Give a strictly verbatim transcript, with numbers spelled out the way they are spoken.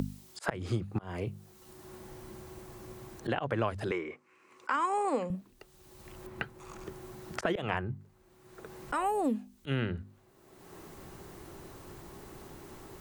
ใส่หีบไม้แล้วเอาไปลอยทะเลเอ้าซะอย่างนั้นเอ้าอืม